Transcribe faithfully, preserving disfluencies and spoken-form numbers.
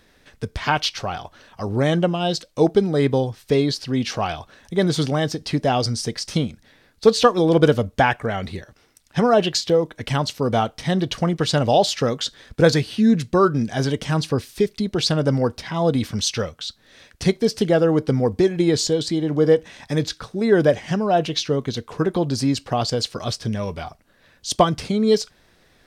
The PATCH trial, a randomized, open-label, phase three trial. Again, this was Lancet two thousand sixteen. So let's start with a little bit of a background here. Hemorrhagic stroke accounts for about ten to twenty percent of all strokes, but has a huge burden as it accounts for fifty percent of the mortality from strokes. Take this together with the morbidity associated with it, and it's clear that hemorrhagic stroke is a critical disease process for us to know about. Spontaneous